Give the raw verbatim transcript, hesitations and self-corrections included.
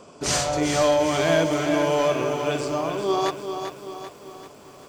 يا ابن الرزاق